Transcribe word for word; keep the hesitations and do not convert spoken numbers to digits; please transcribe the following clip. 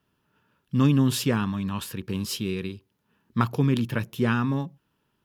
Noi non siamo i nostri pensieri, ma come li trattiamo